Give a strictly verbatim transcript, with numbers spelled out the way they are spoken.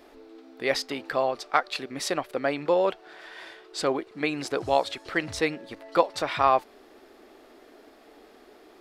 the S D card's actually missing off the main board. So it means that whilst you're printing, you've got to have